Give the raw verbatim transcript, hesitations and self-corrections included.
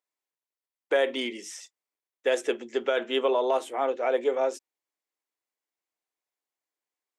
bad deeds. That's the, the bad people Allah subhanahu wa ta'ala give us.